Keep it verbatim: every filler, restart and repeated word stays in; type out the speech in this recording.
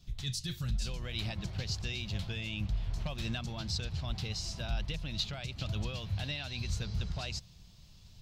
it's different. It already had the prestige of being probably the number one surf contest, uh, definitely in Australia, if not the world. And then I think it's the, the place